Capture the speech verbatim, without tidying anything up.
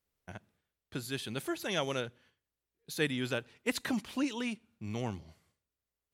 position. The first thing I want to say to you is that it's completely normal.